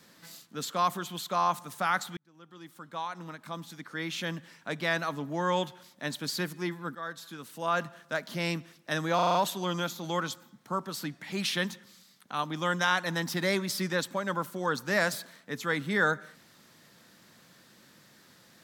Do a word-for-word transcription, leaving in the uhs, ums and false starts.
The scoffers will scoff. The facts will be deliberately forgotten when it comes to the creation, again, of the world, and specifically in regards to the flood that came. And we also learn this, the Lord is purposely patient. Um, we learned that. And then today we see this. Point number four is this. It's right here.